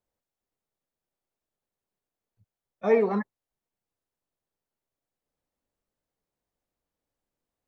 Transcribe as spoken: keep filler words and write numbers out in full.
ايوه انا